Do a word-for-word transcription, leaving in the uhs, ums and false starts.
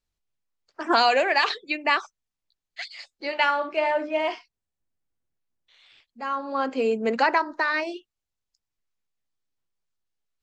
Ờ đúng rồi đó, Dương Đông. Dương Đông kêu yeah. Đông ờ, thì mình có Đông Tây.